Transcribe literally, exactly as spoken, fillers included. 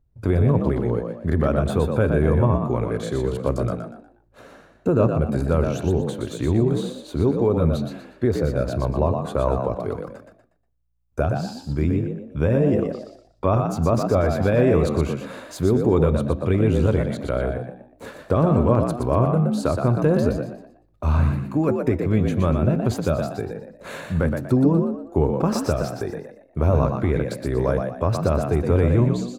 Tvien noplīvoja, gribēdams vēl pēdējo mākoni virs jūras padzenāt. Tad apmetis dažus lokus virs jūras, svilkodams, piesēdās man blakus elpu atvilkt. Tas bija Vējelis, pats baskājs Vējelis, kurš svilkodams pa priežu zariem skraida. Tā nu vārds pa vārdam sākam tēzēt. Ai, ko tik viņš man nepastāstīja, bet to, ko pastāstīja, vēlāk pierakstīju, lai pastāstītu arī jums.